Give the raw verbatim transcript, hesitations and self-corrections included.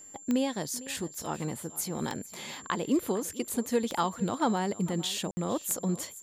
Meeresschutzorganisationen. Alle Infos gibt's natürlich auch noch einmal in den Shownotes und